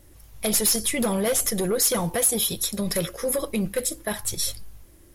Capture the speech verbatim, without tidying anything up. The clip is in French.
Elle se situe dans l'est de l'océan Pacifique dont elle couvre une petite partie.